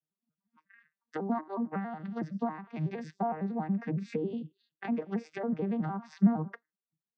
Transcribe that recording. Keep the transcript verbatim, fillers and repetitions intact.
The world around was blackened as far as one could see, and it was still giving off smoke.